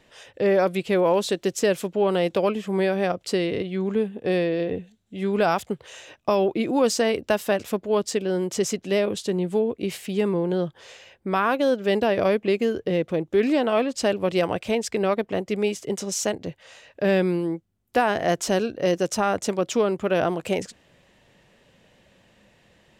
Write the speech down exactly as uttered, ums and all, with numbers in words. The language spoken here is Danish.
Øh, og vi kan jo oversætte det til, at forbrugerne er i dårligt humør herop til jule, øh, juleaften. Og i U S A, der faldt forbrugertilliden til sit laveste niveau i fire måneder. Markedet venter i øjeblikket øh, på en bølge af nøgletal, hvor de amerikanske nok er blandt de mest interessante. Øhm, der er tal, øh, der tager temperaturen på det amerikanske